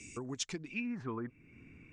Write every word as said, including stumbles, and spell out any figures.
which can easily